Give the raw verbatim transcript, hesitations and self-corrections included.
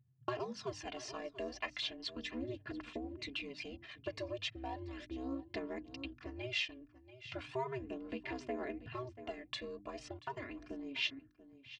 I also set aside those actions which really conform to duty, but to which men have no direct inclination, performing them because they are impelled thereto by some other inclination.